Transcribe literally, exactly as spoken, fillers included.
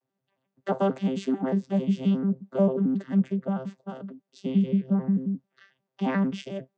The location was Beijing Golden Country Golf Club, Qihong Township,